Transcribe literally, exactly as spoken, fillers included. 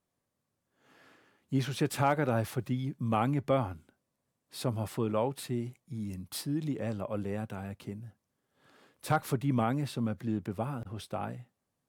Jesus, jeg takker dig for de mange børn, som har fået lov til i en tidlig alder at lære dig at kende. Tak for de mange, som er blevet bevaret hos dig,